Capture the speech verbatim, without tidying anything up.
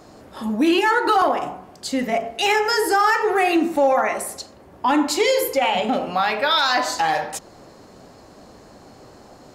We are going to the Amazon rainforest on Tuesday. Oh my gosh. At